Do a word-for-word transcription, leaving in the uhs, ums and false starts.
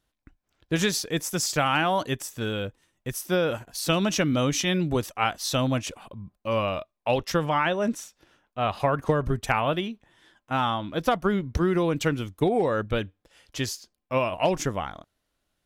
There's just, it's the style, it's the, it's the, so much emotion with uh, so much uh, ultra violence, uh, hardcore brutality. Um, it's not br- brutal in terms of gore, but just uh, ultra violent.